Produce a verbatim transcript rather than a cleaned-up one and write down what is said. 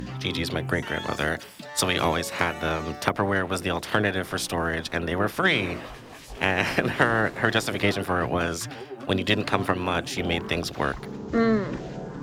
Gigi's my great-grandmother, so we always had them. Tupperware was the alternative for storage, and they were free. And her, her justification for it was, when you didn't come from much, you made things work. Mm.